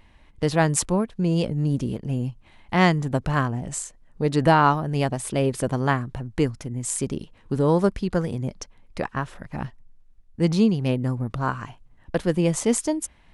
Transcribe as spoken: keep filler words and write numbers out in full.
to transport me immediately, and to the palace, which thou and the other slaves of the lamp have built in this city, with all the people in it, to Africa." The genie made no reply, but with the assistance